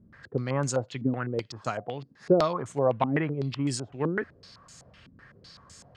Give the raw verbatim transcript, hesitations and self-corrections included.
commands us to go and make disciples. So if we're abiding in Jesus' word,